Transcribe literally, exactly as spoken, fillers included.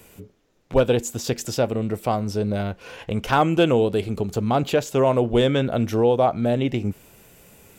whether it's the six to seven hundred fans in uh, in Camden, or they can come to Manchester on a whim and, and draw that many. They can